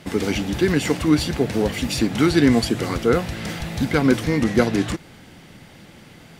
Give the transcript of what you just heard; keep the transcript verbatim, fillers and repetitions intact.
Un peu de rigidité, mais surtout aussi pour pouvoir fixer deux éléments séparateurs qui permettront de garder tout